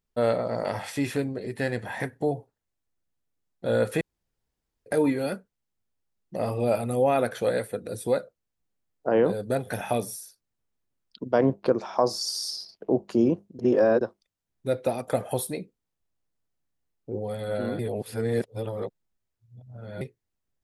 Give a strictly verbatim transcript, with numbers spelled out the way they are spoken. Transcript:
آه في فيلم ايه تاني بحبه؟ آه في قوي بقى. هو انوع لك شويه في الاذواق. ايوه. آه بنك الحظ. بنك الحظ. اوكي، ليه آه ده؟ ده بتاع اكرم حسني و مم. وثانية